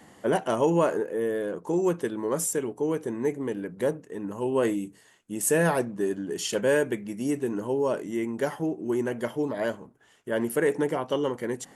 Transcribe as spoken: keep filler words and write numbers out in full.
لا هو آه، قوة الممثل وقوة النجم اللي بجد ان هو ي- يساعد ال- الشباب الجديد ان هو ينجحوا وينجحوه معاهم. يعني فرقة ناجي عطا الله ما كانتش